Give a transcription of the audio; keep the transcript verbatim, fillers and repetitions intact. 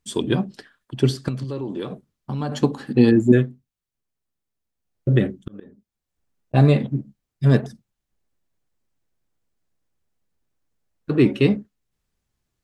oluyor. Bu tür sıkıntılar oluyor. Ama çok e, ze- tabii, tabii. Yani evet, tabii ki.